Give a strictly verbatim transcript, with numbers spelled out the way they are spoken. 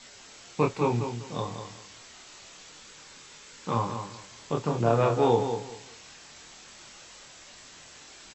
보통 어, 어, 보통 나가고